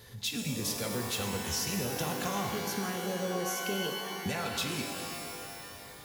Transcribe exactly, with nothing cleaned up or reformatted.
Judy discovered Chumba Casino dot com. It's my little escape. Now Judy